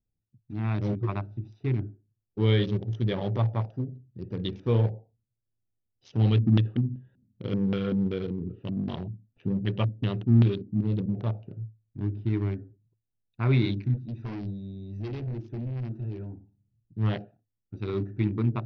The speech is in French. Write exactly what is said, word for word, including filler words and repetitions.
Ah, Ils ont, super artificiel. ouais, ils ont construit des remparts partout, et t'as des forts qui sont en moitié détruits. Euh, euh, enfin, tu vois, répartis un peu euh, tout le long des remparts, tu vois. Ok, ouais. Ah oui, et ils cultivent, enfin, ils élèvent les saumons à l'intérieur. Ouais. Ça doit occuper une bonne partie.